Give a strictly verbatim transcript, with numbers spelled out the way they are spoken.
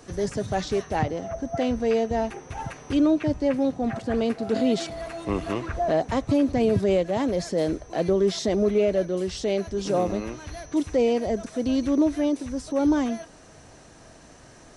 dessa faixa etária que tem V I H e nunca teve um comportamento de risco. Uhum. Uh, há quem tem o V I H, nessa adolescente, mulher adolescente, jovem, uhum. por ter adquirido no ventre da sua mãe.